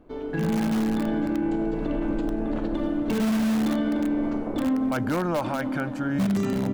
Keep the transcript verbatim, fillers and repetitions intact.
I go to the high country